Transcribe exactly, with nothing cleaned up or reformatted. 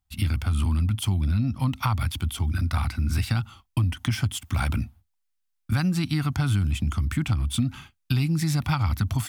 ihre personenbezogenen und arbeitsbezogenen Daten sicher und geschützt bleiben. Wenn Sie Ihre persönlichen Computer nutzen, legen Sie separate Profile